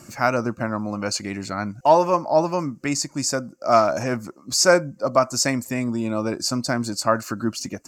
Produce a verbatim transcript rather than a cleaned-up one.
I've had other paranormal investigators on. All of them, all of them basically said, uh, have said about the same thing. You know, that sometimes it's hard for groups to get